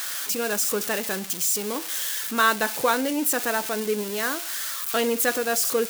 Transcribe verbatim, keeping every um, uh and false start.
continuo ad ascoltare tantissimo, ma da quando è iniziata la pandemia ho iniziato ad ascoltare